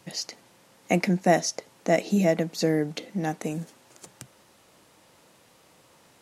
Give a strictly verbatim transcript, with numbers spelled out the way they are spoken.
and confessed that he had observed nothing.